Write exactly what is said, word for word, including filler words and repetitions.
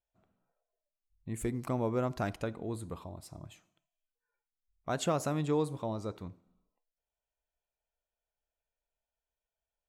این فکر میکنم با برم تک تک عضو بخوام از همشون. بچه ها از همینجا عضو میخوام ازتون.